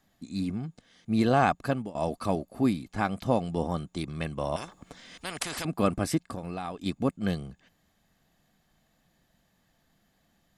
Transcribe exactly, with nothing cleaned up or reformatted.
อิ่มมีลาบคันบ่เอาเข้าคุยทางท้องบ่ฮอนติ่มแม่นบ่นั่นคือคำกลอนภาษิตของลาวอีกบทหนึ่ง